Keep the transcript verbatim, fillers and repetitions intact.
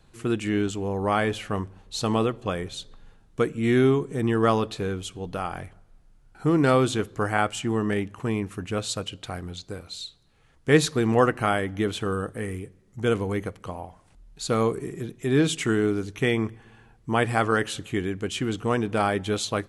for the Jews will arise from some other place, but you and your relatives will die. Who knows if perhaps you were made queen for just such a time as this?" Basically, Mordecai gives her a bit of a wake-up call. So it, it is true that the king might have her executed, but she was going to die just like